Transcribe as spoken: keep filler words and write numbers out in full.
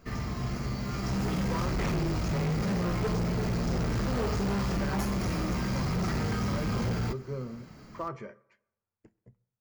Lagoon project.